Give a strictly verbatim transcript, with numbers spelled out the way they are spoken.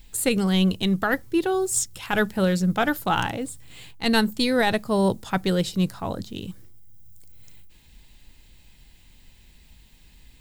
signaling in bark beetles, caterpillars, and butterflies, and on theoretical population ecology.